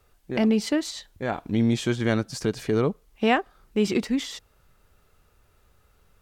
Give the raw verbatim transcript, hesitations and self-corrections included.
Ja. En die zus? Ja, mijn zus die woont een straat verderop. Ja, die is uit huis.